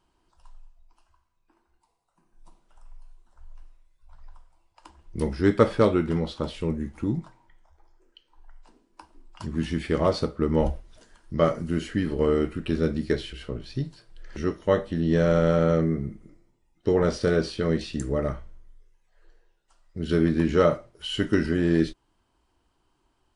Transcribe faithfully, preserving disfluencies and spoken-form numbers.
Donc je ne vais pas faire de démonstration du tout. Il vous suffira simplement bah, de suivre euh, toutes les indications sur le site. Je crois qu'il y a pour l'installation ici, voilà. Vous avez déjà ce que je vais